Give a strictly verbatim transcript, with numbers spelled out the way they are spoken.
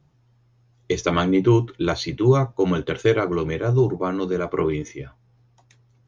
Esta magnitud la sitúa como el tercer aglomerado urbano de la provincia.